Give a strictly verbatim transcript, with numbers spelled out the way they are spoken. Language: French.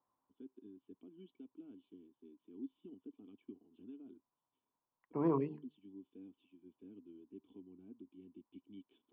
En fait, euh, c'est pas juste la plage, c'est c'est- c'est aussi en fait la nature en général. Par Oui, oui. exemple, si je veux faire, si je veux faire de- des promenades ou bien des pique-niques